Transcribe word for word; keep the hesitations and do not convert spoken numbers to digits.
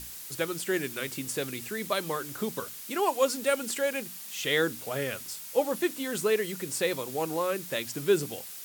It was demonstrated in nineteen seventy-three by Martin Cooper. You know what wasn't demonstrated? Shared plans. Over fifty years later, you can save on one line thanks to Visible.